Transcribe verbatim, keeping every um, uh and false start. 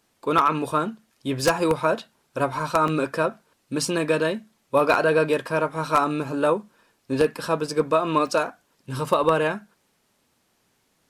قناع مخان يبزحي وحد ربحها أم مكاب مسنا قداي واقع دقا غيركا ربحها أم محلاو نذكخا بزقباء مقطع نخفاء باريا